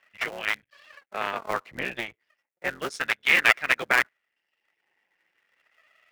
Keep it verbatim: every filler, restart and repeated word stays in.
join uh, our community. And listen, again, I kind of go back